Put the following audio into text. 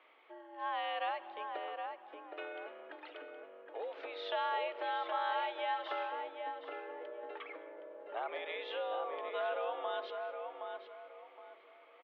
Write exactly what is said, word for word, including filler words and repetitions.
Ουφισάει τα μάγια σου, να μυρίζω τα αρώμα.